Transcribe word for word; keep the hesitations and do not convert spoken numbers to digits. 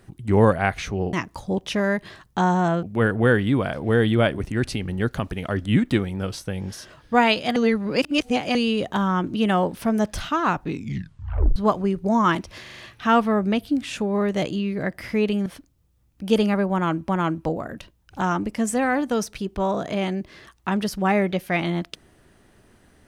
your actual that culture of where where are you at? Where are you at with your team and your company? Are you doing those things? Right. And we, um, you know, from the top is what we want. However, making sure that you are creating, getting everyone on one on board, um, because there are those people, and I'm just wired different, and it